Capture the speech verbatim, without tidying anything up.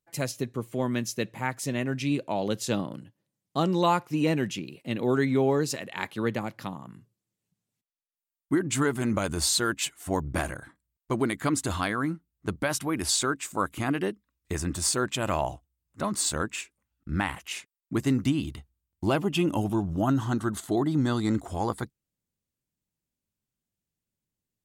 tested performance that packs an energy all its own. Unlock the energy and order yours at Acura dot com. We're driven by the search for better. But when it comes to hiring, the best way to search for a candidate isn't to search at all. Don't search. Match. With Indeed. Leveraging over one hundred forty million qualifications.